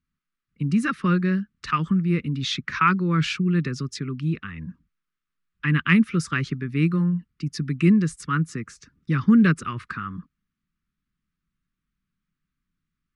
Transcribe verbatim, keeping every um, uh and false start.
In dieser Folge tauchen wir in die Chicagoer Schule der Soziologie ein. Eine einflussreiche Bewegung, die zu Beginn des zwanzigsten Jahrhunderts aufkam.